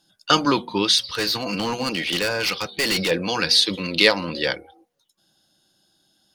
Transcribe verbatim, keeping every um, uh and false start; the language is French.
Un blockhaus présent non loin du village rappelle également la Seconde Guerre mondiale.